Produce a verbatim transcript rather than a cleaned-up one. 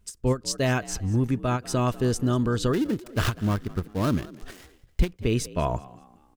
sports stats, movie box office numbers, or even stock market performance. Take baseball.